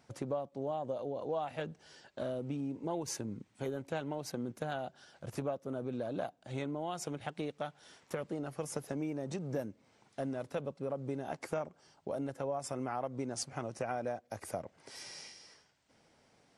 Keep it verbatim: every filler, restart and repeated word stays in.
ارتباط واحد بموسم، فإذا انتهى الموسم انتهى ارتباطنا بالله. لا، هي المواسم الحقيقة تعطينا فرصة ثمينة جدا أن نرتبط بربنا أكثر وأن نتواصل مع ربنا سبحانه وتعالى أكثر.